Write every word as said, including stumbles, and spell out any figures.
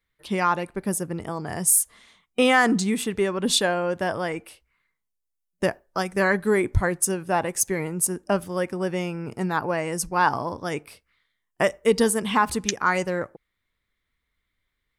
chaotic because of an illness. And you should be able to show that like that like there are great parts of that experience of like living in that way as well. Like it doesn't have to be either.